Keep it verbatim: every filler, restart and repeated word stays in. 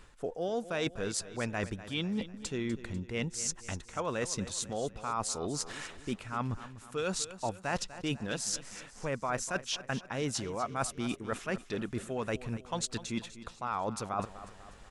For all vapours, when they begin to condense and coalesce into small parcels, become first of that bigness, whereby such an azure must be reflected before they can constitute clouds of other